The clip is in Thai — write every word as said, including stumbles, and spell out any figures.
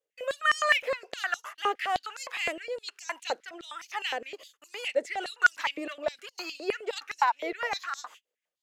มากๆเลยค่ะแต่แล้วราคาก็ไม่แพงแล้วยังมีการจัดจำลองให้ขนาดนี้ไม่อยากจะเชื่อเลยว่าเมืองไทยมีโรงแรมที่ดีเยี่ยมยอดขนาดนี้ด้วยอะค่ะ